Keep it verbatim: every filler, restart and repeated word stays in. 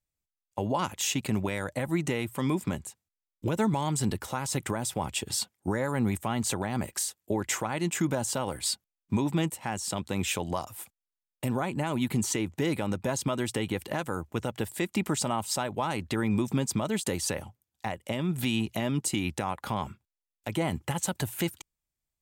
A watch she can wear every day for movement. Whether mom's into classic dress watches, rare and refined ceramics, or tried and true bestsellers, Movement has something she'll love. And right now you can save big on the best Mother's Day gift ever with up to fifty percent off site-wide during Movement's Mother's Day sale at M V M T dot com. Again, that's up to fifty percent.